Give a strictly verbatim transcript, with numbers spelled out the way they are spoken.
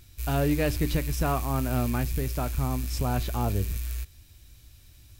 Uh, you guys can check us out on uh, myspace dot com slash Ovid.